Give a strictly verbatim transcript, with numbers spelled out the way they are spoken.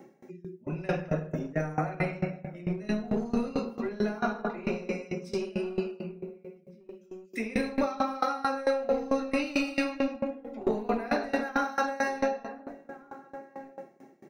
உன்னை பத்தி தானே இந்த ஊருக்குள்ளா பேச்சு. திரும்பாத ஊர் நீயும் போனதுனால